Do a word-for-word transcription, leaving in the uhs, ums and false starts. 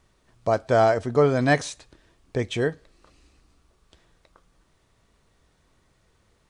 But uh, if we go to the next picture,